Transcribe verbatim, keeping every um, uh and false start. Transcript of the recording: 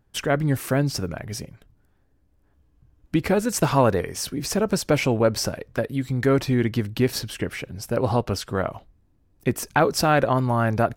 just grabbing your friends to the magazine. Because it's the holidays, we've set up a special website that you can go to to give gift subscriptions that will help us grow. It's outside online dot